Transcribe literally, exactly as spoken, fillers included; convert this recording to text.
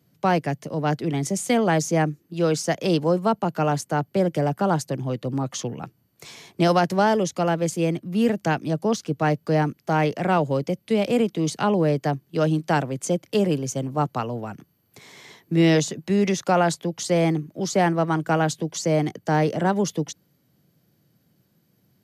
paikat ovat yleensä sellaisia, joissa ei voi vapakalastaa pelkällä kalastonhoitomaksulla. Ne ovat vaelluskalavesien virta- ja koskipaikkoja tai rauhoitettuja erityisalueita, joihin tarvitset erillisen vapaluvan. Myös pyydyskalastukseen, usean vavan kalastukseen tai ravustukseen